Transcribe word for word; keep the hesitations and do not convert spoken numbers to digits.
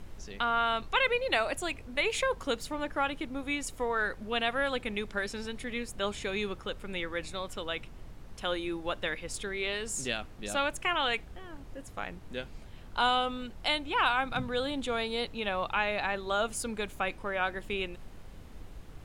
See. Um, but I mean, you know, it's like they show clips from the Karate Kid movies for whenever like a new person is introduced, they'll show you a clip from the original to like tell you what their history is. Yeah, yeah. So it's kind of like, eh, it's fine. Yeah. Um, and yeah, I'm I'm really enjoying it. You know, I I love some good fight choreography, and